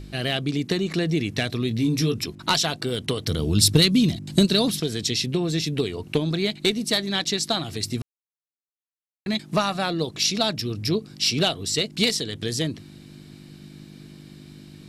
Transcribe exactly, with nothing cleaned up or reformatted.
reabilitării clădirii Teatrului din Giurgiu, așa că tot răul spre bine. Între optsprezece și douăzeci și doi octombrie, ediția din acest an a festivalului va avea loc și la Giurgiu și la Ruse. Piesele prezente